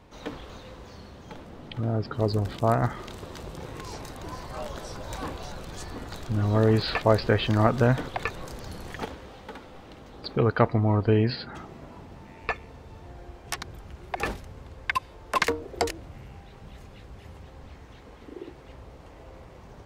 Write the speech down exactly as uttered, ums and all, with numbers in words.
That's causing fire. No worries, fire station right there. Let's build a couple more of these.